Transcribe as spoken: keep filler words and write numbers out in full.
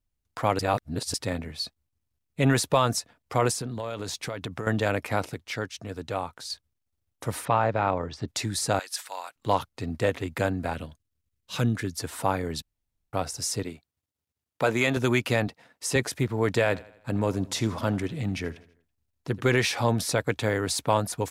Protestant standards. In response, Protestant loyalists tried to burn down a Catholic church near the docks. For five hours, the two sides fought, locked in deadly gun battle. Hundreds of fires across the city. By the end of the weekend, six people were dead and more than two hundred injured. The British Home Secretary responsible